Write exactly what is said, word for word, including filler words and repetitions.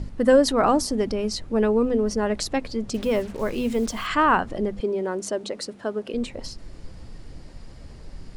But those were also the days when a woman was not expected to give or even to have an opinion on subjects of public interest.